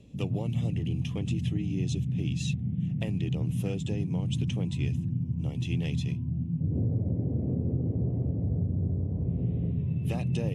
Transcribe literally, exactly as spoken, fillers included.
The one hundred twenty-three years of peace ended on Thursday, March the twentieth, nineteen eighty. That day,